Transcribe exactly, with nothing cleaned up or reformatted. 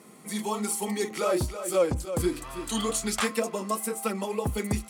Sie wollen es von mir gleich sein, dick. Du lutsch nicht dick, aber machst jetzt dein Maul auf, wenn nicht